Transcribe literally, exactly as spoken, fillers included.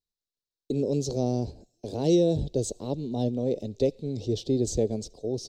in unserer Reihe das Abendmahl neu entdecken. Hier steht es ja ganz groß